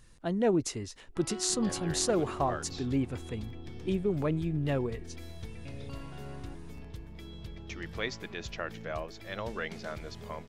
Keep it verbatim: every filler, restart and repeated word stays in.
I know it is, but it's sometimes so hard to believe a thing, even when you know it. To replace the discharge valves and O-rings on this pump,